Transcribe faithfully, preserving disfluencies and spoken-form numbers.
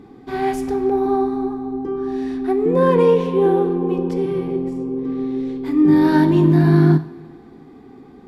Esto mo analiyo mitis anamina